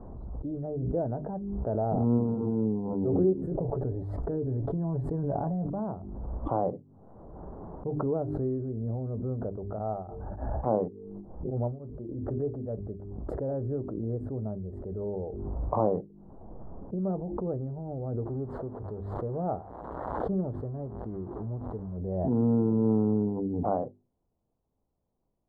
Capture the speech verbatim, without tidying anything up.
いい内容ではなかったら、独立国としてしっかりと機能しているのであれば、はい、僕はそういうふうに日本の文化とか、はい、を守っていくべきだって力強く言えそうなんですけど、はい、今僕は日本は独立国としては機能してないっていう思ってるので、うーん、はい、